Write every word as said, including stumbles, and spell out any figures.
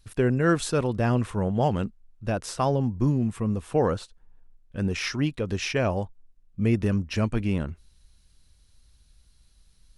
If their nerves settle down for a moment, that solemn boom from the forest and the shriek of the shell made them jump again.